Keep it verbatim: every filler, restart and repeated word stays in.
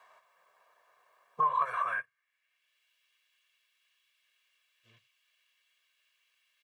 あ、はいはい。